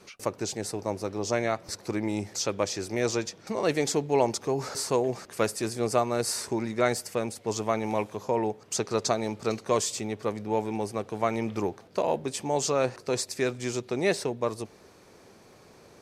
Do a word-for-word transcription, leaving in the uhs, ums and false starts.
Faktycznie są tam zagrożenia, z którymi trzeba się zmierzyć. No, największą bolączką są kwestie związane z chuligaństwem, spożywaniem alkoholu, przekraczaniem prędkości, nieprawidłowym oznakowaniem dróg. To być może ktoś stwierdzi, że to nie są bardzo